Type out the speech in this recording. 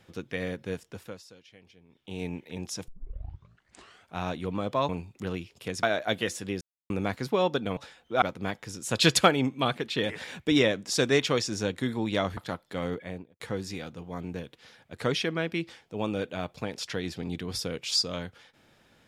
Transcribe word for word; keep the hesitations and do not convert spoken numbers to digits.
that they're the, the first search engine in, in uh, your mobile. No one really cares. I, I guess it is on the Mac as well, but no about the Mac because it's such a tiny market share. Yeah. But yeah, so their choices are Google, Yahoo, DuckDuckGo, and Ecosia, the one that, Ecosia maybe, the one that uh, plants trees when you do a search. So